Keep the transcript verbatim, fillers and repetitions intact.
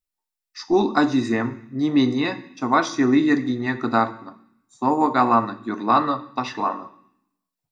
Шкул ачисем нимене чӑваш ҫылли йӗркине кӑтартнӑ, сӑвӑкаланӑ, юрланӑ, ташланӑ.